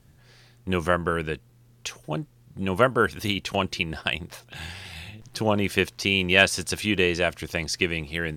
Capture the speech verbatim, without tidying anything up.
November the twenty, November the twenty-ninth, twenty fifteen. Yes, it's a few days after Thanksgiving here in